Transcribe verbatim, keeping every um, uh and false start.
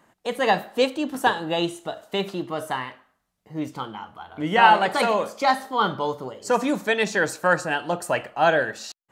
It's like a fifty percent race, but fifty percent who's turned out better. Yeah, so like, it's like so, it's stressful in both ways. So if you finish yours first and it looks like utter shit,